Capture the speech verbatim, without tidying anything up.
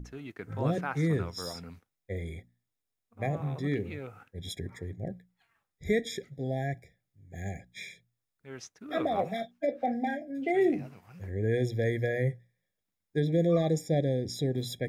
Until you could pull what a fast one over on him. A Mountain oh, Dew registered trademark. Pitch Black Match. There's two Come of on, them. Have a Mountain Dew. The other one. There it is, Veve. There's been a lot of sort of, sort of speculation.